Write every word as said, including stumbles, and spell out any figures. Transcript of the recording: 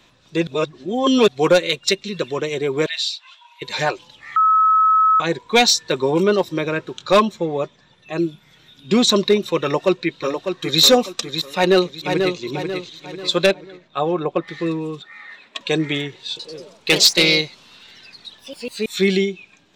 They won't know border exactly the border area where is it held. I request the government of Meghalaya to come forward and do something for the local people, local to resolve to reach final, final, immediately, final, so that our local people can be can stay freely